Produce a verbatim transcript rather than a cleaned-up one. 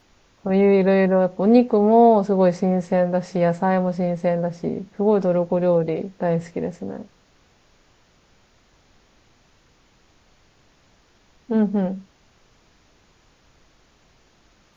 そういういろいろ、お肉もすごい新鮮だし、野菜も新鮮だし、すごいトルコ料理大好きですね。うんうん。